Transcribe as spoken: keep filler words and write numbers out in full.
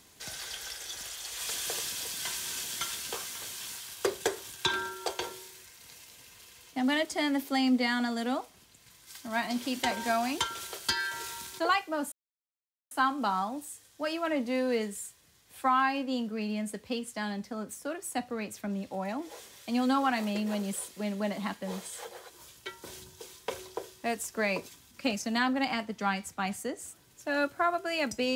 I'm going to turn the flame down a little, all right, and keep that going. So like most sambals, what you want to do is fry the ingredients, the paste down until it sort of separates from the oil. And you'll know what I mean when, you, when, when it happens. That's great. Okay, so now I'm going to add the dried spices. So probably a big